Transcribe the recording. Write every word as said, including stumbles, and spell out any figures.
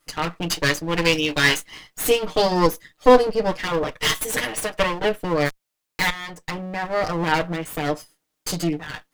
talking to you guys, motivating you guys, seeing goals, holding people accountable. Like, that's the kind of stuff that I live for. And I never allowed myself to do that.